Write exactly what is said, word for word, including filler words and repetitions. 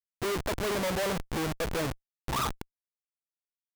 Untuk yang memboleh untuk yang